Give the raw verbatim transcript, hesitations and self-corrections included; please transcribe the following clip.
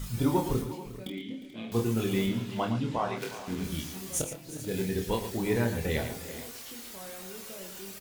ധ്രുവപൃഥ്വികളിലെയും മഞ്ഞുപാളികൾ ചുരുങ്ങി ജലനിരപ്പ് ഉയരാനിടയാണ്.